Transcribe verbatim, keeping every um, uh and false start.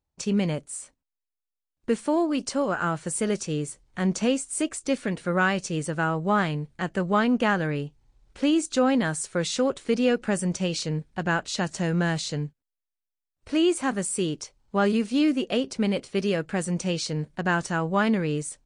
ninety minutes. Before we tour our facilities and taste six different varieties of our wine at the Wine Gallery, please join us for a short video presentation about Chateau Mercian. Please have a seat while you view the eight minute video presentation about our wineries,